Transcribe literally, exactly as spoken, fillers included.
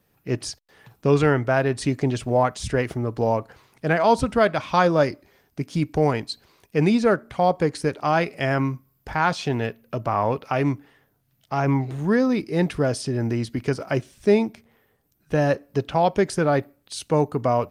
It's those are embedded so you can just watch straight from the blog. And I also tried to highlight the key points. And these are topics that I am passionate about. I'm I'm really interested in these because I think that the topics that I spoke about